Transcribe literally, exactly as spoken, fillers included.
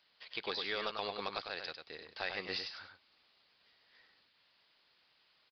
結構重要な科目任されちゃって大変でした。